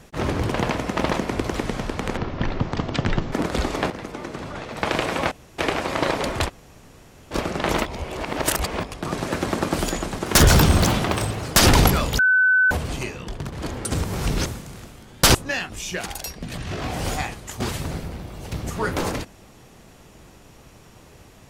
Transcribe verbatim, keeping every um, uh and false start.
Snapshot. Hat trick. Triple.